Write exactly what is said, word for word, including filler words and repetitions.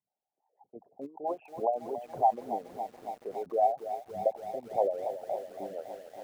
Its English language common name, bitterdgrass, Mexican color, and greener.